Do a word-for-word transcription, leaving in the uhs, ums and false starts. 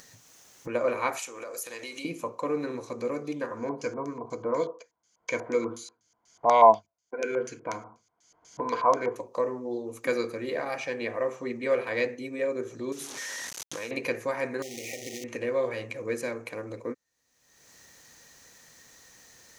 ولقوا العفش ولقوا الصناديق دي، فكّروا إن المخدرات دي إن عمّهم ساب لهم المخدرات كفلوس آه. بدل الورث بتاعهم. هم حاولوا يفكّروا في كذا طريقة عشان يعرفوا يبيعوا الحاجات دي وياخدوا الفلوس، مع إن كان في واحد منهم بيحب البنت نابة وهيتجوّزها والكلام ده كلّه.